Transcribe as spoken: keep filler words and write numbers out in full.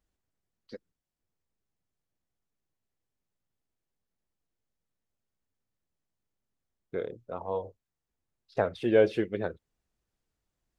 对，对，然后想去就去，不想